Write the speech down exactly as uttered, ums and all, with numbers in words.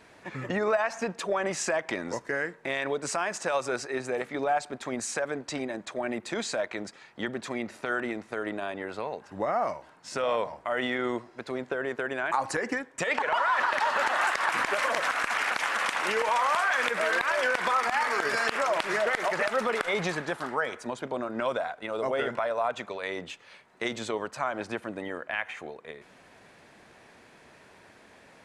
You lasted twenty seconds. Okay. And what the science tells us is that if you last between seventeen and twenty-two seconds, you're between thirty and thirty-nine years old. Wow. So wow. Are you between thirty and thirty-nine? I'll take it. Take it, all right. So, you are, and if you're not, you're above average. There you go. Which is yeah. great, because okay. everybody ages at different rates. Most people don't know that. You know, the okay. way your biological age ages over time is different than your actual age.